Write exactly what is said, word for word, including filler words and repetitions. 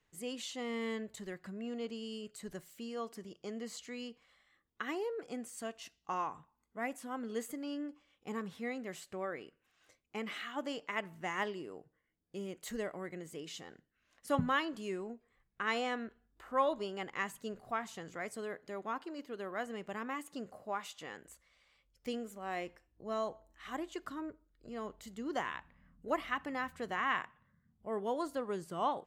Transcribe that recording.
to their community, to the field, to the industry. I am in such awe, right? So I'm listening and I'm hearing their story and how they add value to their organization. So mind you, I am probing and asking questions, right? So they're they're walking me through their resume, but I'm asking questions. Things like, well, how did you come, you know, to do that? What happened after that? Or what was the result?